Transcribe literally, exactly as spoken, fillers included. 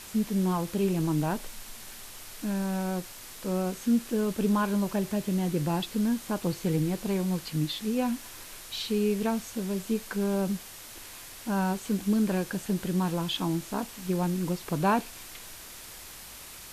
sunt în al treilea mandat. Sunt primar în localitatea mea de Baștină, satul Selimet, raionul Cimișlia, și vreau să vă zic că sunt mândră că sunt primar la așa un sat de oameni gospodari.